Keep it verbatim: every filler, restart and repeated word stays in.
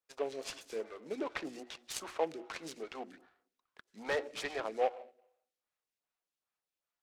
dans un système monoclinique sous forme de prisme double. Mais généralement,